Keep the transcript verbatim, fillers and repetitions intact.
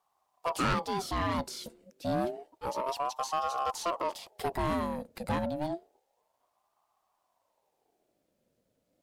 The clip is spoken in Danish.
Okay, det er så, at de, altså hvis man skal sige det sådan lidt simpelt, kan gøre, kan gøre hvad de vil.